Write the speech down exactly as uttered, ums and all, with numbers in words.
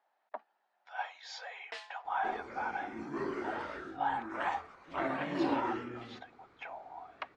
They seem to laugh at it. That rat is bursting with joy.